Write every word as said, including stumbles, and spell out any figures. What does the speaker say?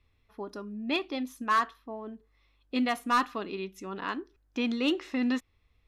Foto mit dem Smartphone in der Smartphone-Edition an. Den Link findest